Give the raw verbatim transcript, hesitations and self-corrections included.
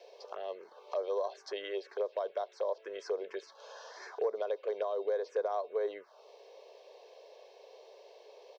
um, over the last two years because I played back so often. You sort of just automatically know where to set up, where you